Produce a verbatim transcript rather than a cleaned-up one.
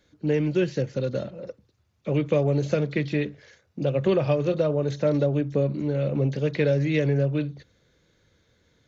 نعیم دوی صاحب سره دا هغه په افغانستان کې چې د غټوله حوزه د افغانستان د هغه په منطقه کې راځي، یعنی د هغه